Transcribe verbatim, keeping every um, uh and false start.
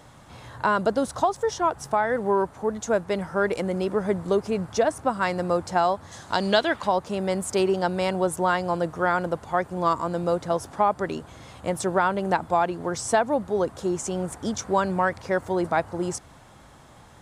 Um, but those calls for shots fired were reported to have been heard in the neighborhood located just behind the motel. Another call came in stating a man was lying on the ground in the parking lot on the motel's property. And surrounding that body were several bullet casings, each one marked carefully by police.